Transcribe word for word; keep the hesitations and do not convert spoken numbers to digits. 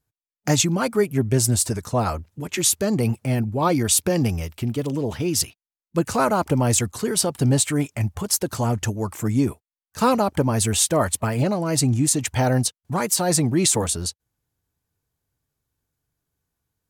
As you migrate your business to the cloud, what you're spending and why you're spending it can get a little hazy. But Cloud Optimizer clears up the mystery and puts the cloud to work for you. Cloud Optimizer starts by analyzing usage patterns, right-sizing resources,